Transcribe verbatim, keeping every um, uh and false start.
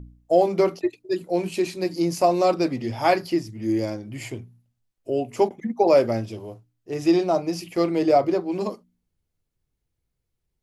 on dört yaşındaki, on üç yaşındaki insanlar da biliyor. Herkes biliyor yani düşün. O çok büyük olay bence bu. Ezel'in annesi Kör Melia bile bunu